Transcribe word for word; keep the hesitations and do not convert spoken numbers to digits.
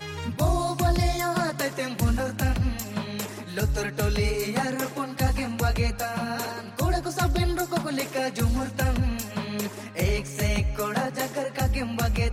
बोबले आता तेम पुनर्तन लोतर टोली यार पन कागेम बागेतान कोड़ा को सब बिन रुको को लिखा जुमुरतन एक से कोड़ा जाकर कागेम बागे